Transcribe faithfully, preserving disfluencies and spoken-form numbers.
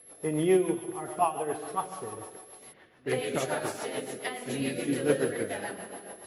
In you our fathers trusted. They trusted, and you delivered them.